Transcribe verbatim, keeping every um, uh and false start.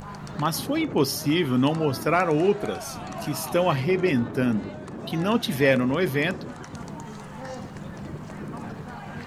Mas foi impossível não mostrar outras que estão arrebentando, que não tiveram no evento